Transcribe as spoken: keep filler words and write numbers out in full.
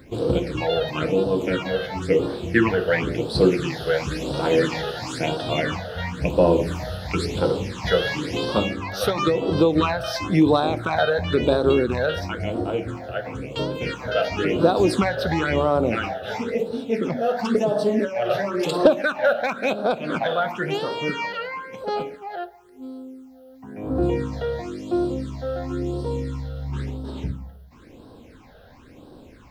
and more. I will look at more. So he really ranked absurdity, when irony, satire above just kind of joking. Um, so the the less you laugh at it, the better it is? I, I, I, I don't know. That was meant to be ironic. I laughed at him.